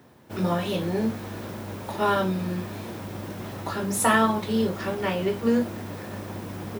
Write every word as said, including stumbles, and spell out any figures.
หมอเห็นความความเศร้าที่อยู่ข้างในลึก